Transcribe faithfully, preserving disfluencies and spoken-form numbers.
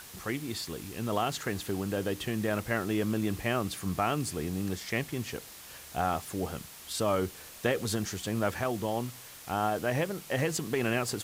Previously, in the last transfer window, they turned down apparently a million pounds from Barnsley in the English Championship uh, for him. So that was interesting. They've held on. Uh, they haven't. It hasn't been announced. It's